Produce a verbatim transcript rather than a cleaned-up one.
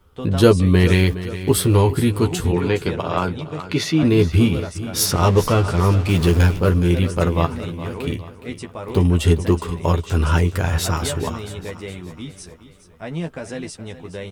जब मेरे उस नौकरी को छोड़ने के बाद किसी ने भी साबका काम की जगह पर मेरी परवाह न की तो मुझे दुख और तन्हाई का एहसास हुआ।